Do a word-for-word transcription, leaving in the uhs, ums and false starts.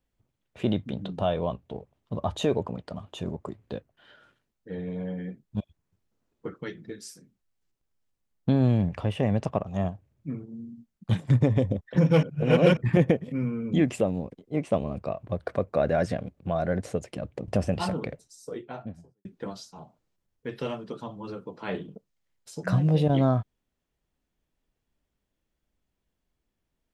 フィリピンと台湾と、あと、あ、中国も行ったな。中国行って。ええ、うん、これこれ言ってですね。うん、会社辞めたからね。うん。でもなんか うゆうん。きさんも、ゆうきさんもなんかバックパッカーでアジア回られてた時あった、言ってませんでしあ、たっけ？そう、あ、うん。そう言ってました。ベトナムとカンボジアとタイ。そんなカンボジアにな。